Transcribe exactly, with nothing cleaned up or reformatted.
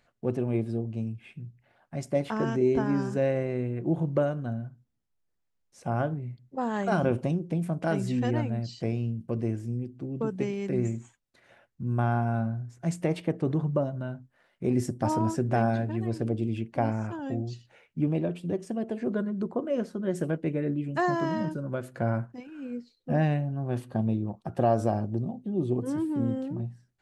Outra no Waves ou Genshin. A estética Ah, deles tá. é urbana, sabe? Claro, Vai. tem, tem Bem fantasia, né? diferente. Tem poderzinho e tudo, tem que ter. Poderes. Mas a estética é toda urbana. Ele se passa na Ó, bem cidade, você vai diferente. dirigir carro. Interessante. E o melhor de tudo é que você vai estar jogando ele do começo, né? Você vai pegar ele ali junto com todo mundo, É, você não vai ficar, tem isso. é, não vai ficar meio atrasado. Não que nos outros você fique, Uhum. mas.